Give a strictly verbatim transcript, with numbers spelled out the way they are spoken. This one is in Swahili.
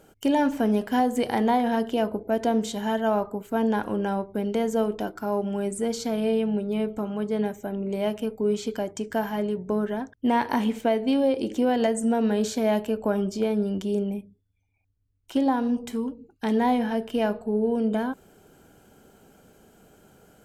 Kila mfanyakazi anayo haki ya kupata mshahara wa kufaa na unaopendeza utakaomwezesha yeye mwenyewe pamoja na familia yake kuishi katika hali bora na ahifadhiwe ikiwa lazima maisha yake kwa njia nyingine. Kila mtu anayo haki ya kuunda